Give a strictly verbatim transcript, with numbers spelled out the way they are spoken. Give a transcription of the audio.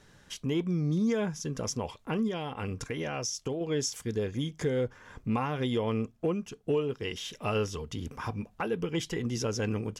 Neben mir sind das noch Anja, Andreas, Doris, Friederike, Marion und Ulrich. Also, die haben alle Berichte in dieser Sendung und